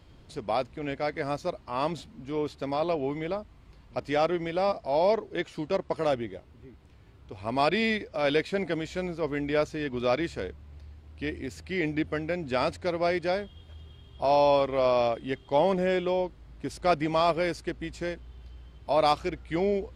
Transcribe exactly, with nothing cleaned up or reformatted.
से बात की उन्होंने कहा कि हाँ सर, आर्म्स जो इस्तेमाल है वो भी मिला, हथियार भी मिला और एक शूटर पकड़ा भी गया। तो हमारी इलेक्शन कमीशन ऑफ इंडिया से ये गुजारिश है कि इसकी इंडिपेंडेंट जांच करवाई जाए और ये कौन है लोग, किसका दिमाग है इसके पीछे और आखिर क्यों